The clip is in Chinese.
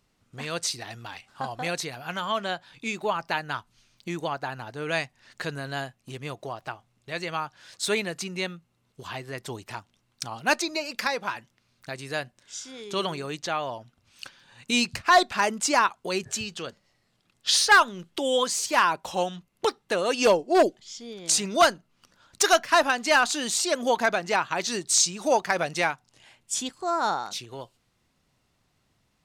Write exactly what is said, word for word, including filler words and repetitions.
没有起来买，哦，没有起来买，啊、然后呢，预挂单呐、啊，预挂单呐、啊，对不对？可能呢也没有挂到，了解吗？所以呢，今天我还是在做一趟，哦，那今天一开盘，来吉正，是周董有一招哦，以开盘价为基准，上多下空不得有误。是，请问这个开盘价是现货开盘价还是期货开盘价？期货，期货。